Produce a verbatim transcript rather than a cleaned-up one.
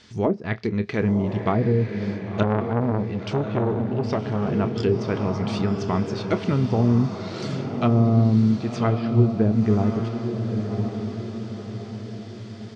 Voice Acting Academy, die beide äh, in Tokio und Osaka in April zweitausendvierundzwanzig öffnen wollen. Ähm, die zwei Schulen werden geleitet